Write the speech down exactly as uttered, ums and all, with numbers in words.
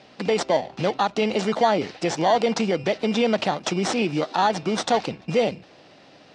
Baseball. No opt-in is required. Just log into your BetMGM account to receive your odds boost token. Then,